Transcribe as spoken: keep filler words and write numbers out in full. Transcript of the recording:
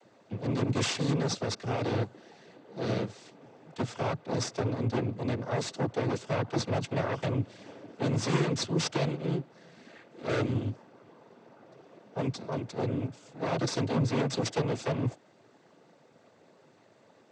geschehen ist, was gerade äh, gefragt ist, denn in dem, in dem Ausdruck, der gefragt ist, manchmal auch in, in Seelenzuständen. Ähm, und und in, ja, das sind eben Seelenzustände von